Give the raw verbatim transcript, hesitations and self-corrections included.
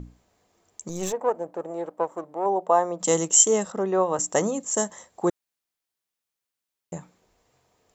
ежегодный турнир по футболу памяти алексея хрулева станица куликовская